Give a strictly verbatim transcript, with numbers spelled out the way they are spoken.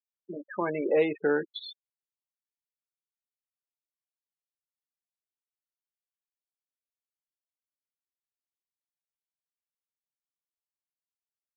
and twenty-eight hertz.